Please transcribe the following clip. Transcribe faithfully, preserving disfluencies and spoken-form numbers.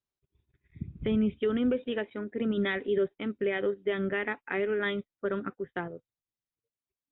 Se inició una investigación criminal y dos empleados de Angara Airlines fueron acusados.